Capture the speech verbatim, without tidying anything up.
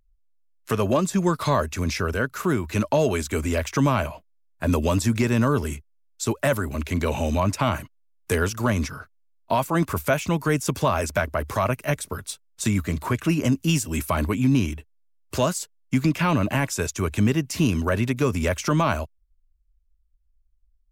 For the ones who work hard to ensure their crew can always go the extra mile, and the ones who get in early so everyone can go home on time, there's Grainger, offering professional-grade supplies backed by product experts so you can quickly and easily find what you need. Plus, you can count on access to a committed team ready to go the extra mile